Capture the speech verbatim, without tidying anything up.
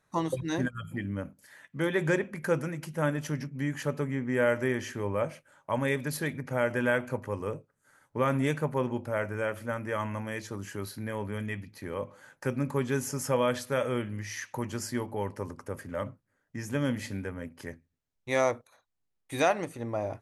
Konusu ne? Orijinal filmi. Böyle garip bir kadın, iki tane çocuk büyük şato gibi bir yerde yaşıyorlar. Ama evde sürekli perdeler kapalı. Ulan niye kapalı bu perdeler falan diye anlamaya çalışıyorsun. Ne oluyor, ne bitiyor. Kadının kocası savaşta ölmüş. Kocası yok ortalıkta filan. İzlememişsin demek ki. Yok. Güzel mi film baya?